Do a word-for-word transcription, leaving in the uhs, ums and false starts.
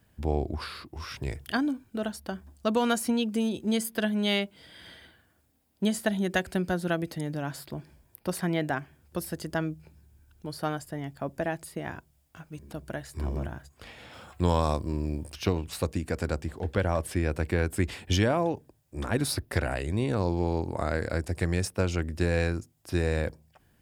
Bo už, už nie. Áno, dorastá. Lebo ona si nikdy nestrhne, nestrhne tak ten pazúr, aby to nedorastlo. To sa nedá. V podstate tam musela nastať nejaká operácia, aby to prestalo mm. rásť. No a čo sa týka teda tých operácií a také veci, žiaľ, nájdu sa krajiny alebo aj, aj také miesta, že kde tie